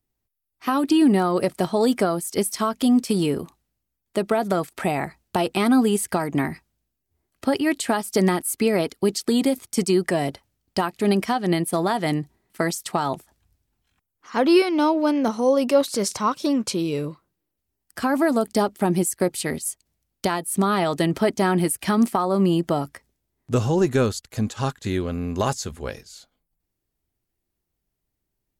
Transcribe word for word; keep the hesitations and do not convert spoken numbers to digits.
How do you know if the Holy Ghost is talking to you? The Breadloaf Prayer by Annalise Gardner. Put your trust in that Spirit which leadeth to do good. Doctrine and Covenants eleven, verse twelve. How do you know when the Holy Ghost is talking to you? Carver looked up from his scriptures. Dad smiled and put down his Come Follow Me book. The Holy Ghost can talk to you in lots of ways.